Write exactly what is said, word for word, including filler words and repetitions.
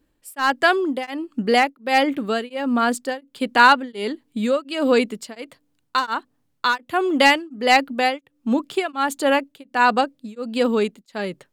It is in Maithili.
सातम डैन ब्लैक बेल्ट वरीय मास्टर खिताब लेल योग्य होइत छथि आ आठम डैन ब्लैक बेल्ट मुख्य मास्टरक खिताबक योग्य होइत छथि।